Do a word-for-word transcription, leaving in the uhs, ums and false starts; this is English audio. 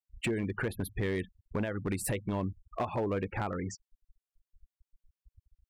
during the Christmas period when everybody's taking on a whole load of calories.